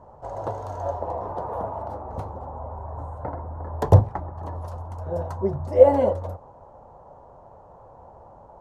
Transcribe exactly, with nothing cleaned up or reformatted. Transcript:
We did it!